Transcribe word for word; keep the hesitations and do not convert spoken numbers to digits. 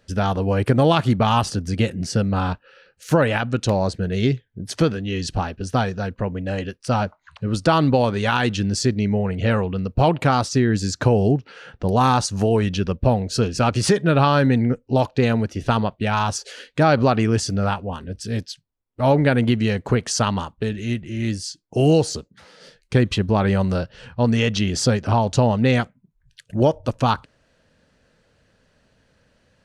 the other week, and the lucky bastards are getting some uh, free advertisement here. It's for the newspapers. They they probably need it. So it was done by The Age and the Sydney Morning Herald, and the podcast series is called The Last Voyage of the Pong Su. So if you're sitting at home in lockdown with your thumb up your ass, go bloody listen to that one. It's it's. I'm going to give you a quick sum up. It it is awesome. Keeps you bloody on the on the edge of your seat the whole time. Now, what the fuck?